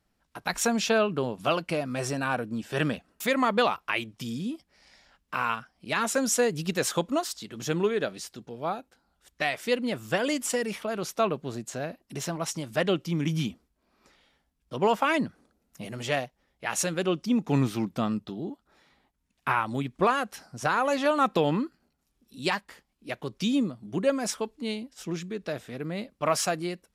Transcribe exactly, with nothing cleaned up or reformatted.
A tak jsem šel do velké mezinárodní firmy. Firma byla í té a já jsem se díky té schopnosti dobře mluvit a vystupovat v té firmě velice rychle dostal do pozice, kdy jsem vlastně vedl tým lidí. To bylo fajn, jenomže já jsem vedl tým konzultantů a můj plat záležel na tom, jak jako tým budeme schopni služby té firmy prosadit